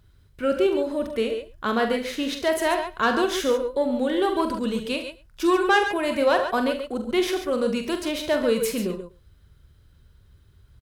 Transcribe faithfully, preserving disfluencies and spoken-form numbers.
প্রতি মুহূর্তে আমাদের শিষ্টাচার, আদর্শ ও মূল্যবোধগুলিকে চুরমার করে দেওয়ার অনেক উদ্দেশ্যপ্রণোদিত চেষ্টা হয়েছিল।